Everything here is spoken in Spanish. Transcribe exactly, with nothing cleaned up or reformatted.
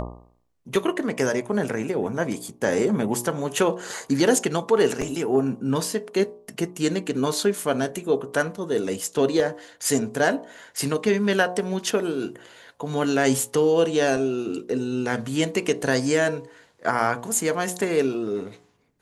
Yo creo que me quedaría con el Rey León, la viejita, ¿eh? Me gusta mucho. Y vieras que no por el Rey León, no sé qué, qué tiene, que no soy fanático tanto de la historia central, sino que a mí me late mucho el, como la historia, el, el ambiente que traían, ah, ¿cómo se llama este?